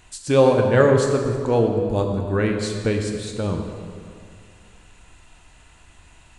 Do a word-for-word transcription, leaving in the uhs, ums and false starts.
Still a narrow slip of gold upon the grey space of stone.